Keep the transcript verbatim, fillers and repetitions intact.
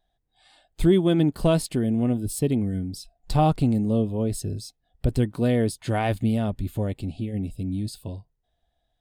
Three women cluster in one of the sitting rooms, talking in low voices, but their glares drive me out before I can hear anything useful.